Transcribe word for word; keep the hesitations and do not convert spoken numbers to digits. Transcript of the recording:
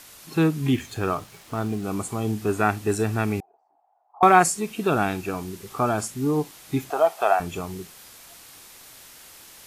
لیفت تراک. من نمیدونم مثلا این به ذهن به ذهنم این کار اصلی کی داره انجام میده؟ کار اصلی رو لیفت تراک داره انجام میده.